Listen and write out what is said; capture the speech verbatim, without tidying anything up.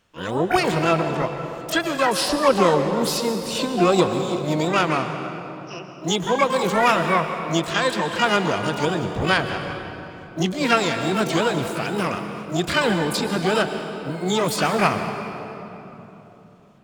哎，我为什么要这么说？这就叫说者无心，听者有意，你明白吗？你婆婆跟你说话的时候，你抬手看看表，她觉得你不耐烦了；你闭上眼睛，她觉得你烦她了；你叹口气，她觉得你有想法了。